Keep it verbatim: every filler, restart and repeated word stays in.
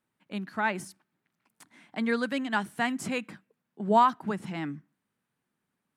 in Christ, and you're living an authentic walk with him,